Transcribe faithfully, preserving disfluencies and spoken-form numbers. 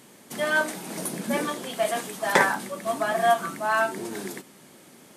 Saya masih kadang bisa foto bareng apa.